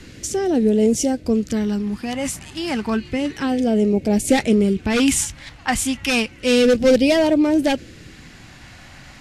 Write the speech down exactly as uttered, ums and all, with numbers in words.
La violencia contra las mujeres y el golpe a la democracia en el país. Así que, eh, ¿me podría dar más datos?